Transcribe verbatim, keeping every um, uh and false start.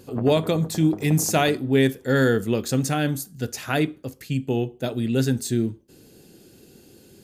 Welcome to Insight with Irv. Look, sometimes the type of people that we listen to